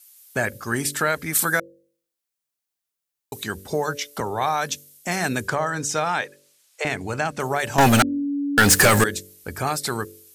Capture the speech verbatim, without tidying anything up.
That grease trap you forgot? Your porch, garage, and the car inside. And without the right home and insurance coverage, the cost to repair